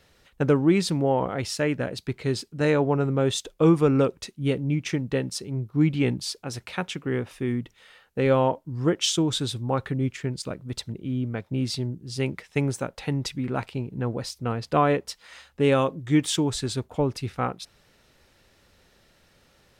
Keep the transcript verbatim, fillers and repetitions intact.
Now, the reason why I say that is because they are one of the most overlooked yet nutrient-dense ingredients as a category of food. They are rich sources of micronutrients like vitamin E, magnesium, zinc, things that tend to be lacking in a westernized diet. They are good sources of quality fats.